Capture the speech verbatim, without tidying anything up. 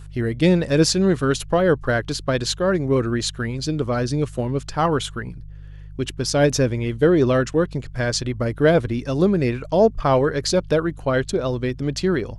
Here again, Edison reversed prior practice by discarding rotary screens and devising a form of tower screen, which besides having a very large working capacity by gravity, eliminated all power except that required to elevate the material.